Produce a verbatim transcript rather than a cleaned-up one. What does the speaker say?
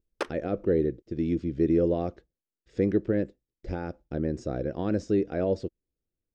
I upgraded to the Eufy Video Lock. Fingerprint, tap, I'm inside. And honestly, I also